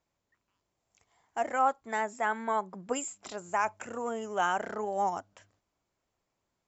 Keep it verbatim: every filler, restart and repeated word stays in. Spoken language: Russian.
рот на замок быстро закрыла рот